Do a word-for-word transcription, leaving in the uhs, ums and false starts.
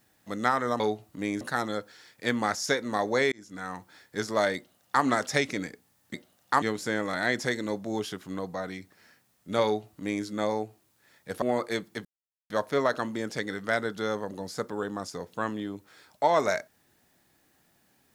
But now that I'm old, means kind of in my set in my ways now, it's like I'm not taking it. I'm, you know what I'm saying? Like, I ain't taking no bullshit from nobody. No means no. If I want, if, if if I feel like I'm being taken advantage of, I'm gonna separate myself from you. All that.